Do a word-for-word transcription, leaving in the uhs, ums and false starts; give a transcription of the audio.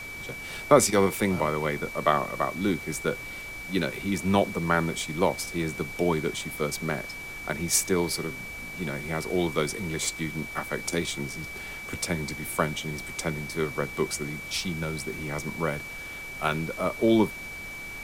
That's the other thing, by the way, that about about Luke is that, you know, he's not the man that she lost. He is the boy that she first met, and he's still sort of, you know, he has all of those English student affectations. He's pretending to be French, and he's pretending to have read books that he, she knows that he hasn't read, and uh, all of